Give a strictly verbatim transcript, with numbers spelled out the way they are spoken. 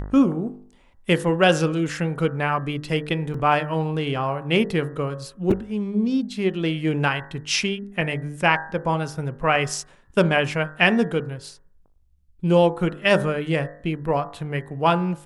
who, if a resolution could now be taken to buy only our native goods, would immediately unite to cheat and exact upon us in the price, the measure, and the goodness, nor could ever yet be brought to make one